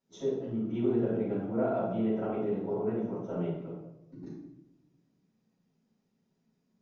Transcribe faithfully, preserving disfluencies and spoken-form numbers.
Invece, l'impiego della fregatura avviene tramite le corone di forzamento.